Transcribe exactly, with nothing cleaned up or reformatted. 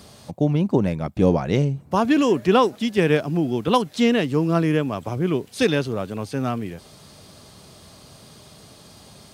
ကိုမင်းကိုနိုင်ကပြောပါတယ်။ဘာဖြစ်လို့ဒီလောက်ကြီးကျယ်တဲ့အမှုကိုဒီလောက်ကျင်းတဲ့ရုံးကားလေးထဲမှာဘာဖြစ်လို့စစ်လဲဆိုတာကျွန်တော်စဉ်းစားမိတယ်။